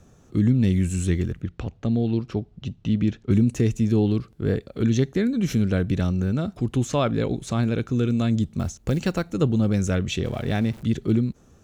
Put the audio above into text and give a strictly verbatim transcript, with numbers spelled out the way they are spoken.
ölümle yüz yüze gelir. Bir patlama olur, çok ciddi bir ölüm tehdidi olur ve öleceklerini düşünürler bir anlığına. Kurtulsalar bile o sahneler akıllarından gitmez. Panik Atak'ta da buna benzer bir şey var. Yani bir ölüm